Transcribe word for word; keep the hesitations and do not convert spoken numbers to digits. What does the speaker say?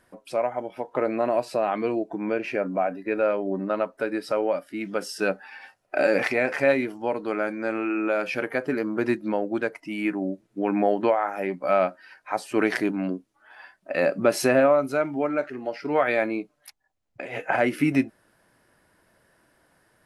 بصراحة بفكر إن أنا أصلا أعمله كوميرشال بعد كده، وإن أنا أبتدي أسوق فيه. بس آه، خا- خايف برضه لأن الشركات الإمبيدد موجودة كتير، و- والموضوع هيبقى حاسه رخم. آه، بس هو زي ما بقول لك المشروع يعني هيفيد